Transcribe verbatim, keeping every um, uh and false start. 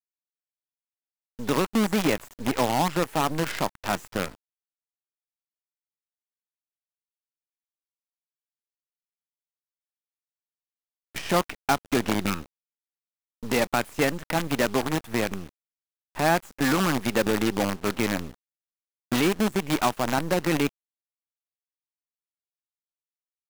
Drücken Sie jetzt die orangefarbene Stopptaste. Schock abgegeben. Der Patient kann wieder berührt werden. Herz-Lungen-Wiederbelebung beginnen. Legen Sie die aufeinandergelegten